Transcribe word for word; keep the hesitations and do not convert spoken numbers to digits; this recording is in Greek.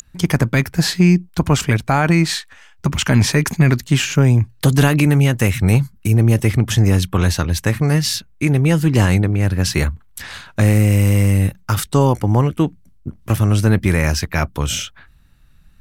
και κατ' επέκταση το πώς φλερτάρεις, το πώς κάνεις σεξ στην ερωτική σου ζωή. Το drag είναι μια τέχνη. Είναι μια τέχνη που συνδυάζει πολλές άλλες τέχνες. Είναι μια δουλειά, είναι μια εργασία. Ε, αυτό από μόνο του προφανώς δεν επηρέασε κάπως